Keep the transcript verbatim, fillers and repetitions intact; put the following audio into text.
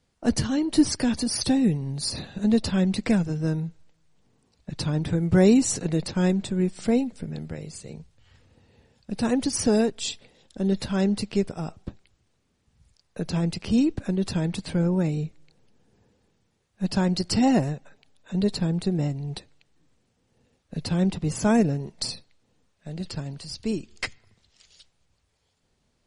A time to scatter stones and a time to gather them. A time to embrace and a time to refrain from embracing. A time to search and a time to give up. A time to keep and a time to throw away. A time to tear and a time to mend. A time to be silent and a time to speak.